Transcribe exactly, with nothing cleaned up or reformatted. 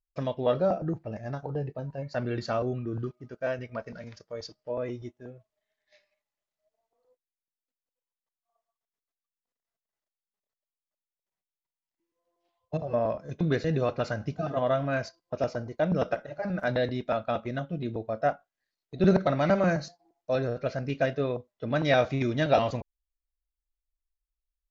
sama keluarga, aduh paling enak udah di pantai sambil di saung duduk gitu kan, nikmatin angin sepoi-sepoi gitu. Oh, itu biasanya di Hotel Santika orang-orang Mas. Hotel Santika kan letaknya kan ada di Pangkal Pinang tuh di ibu kota. Itu dekat mana-mana Mas. Kalau di Hotel Santika itu, cuman ya view-nya nggak langsung